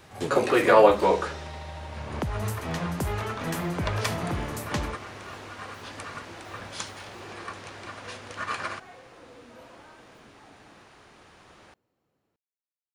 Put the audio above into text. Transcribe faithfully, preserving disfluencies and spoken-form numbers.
Complete dialogue book.